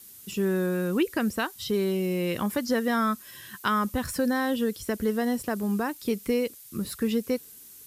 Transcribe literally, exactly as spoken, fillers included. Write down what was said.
Je... Oui, comme ça. J'ai... En fait, j'avais un, un personnage qui s'appelait Vanessa la Bomba, qui était ce que j'étais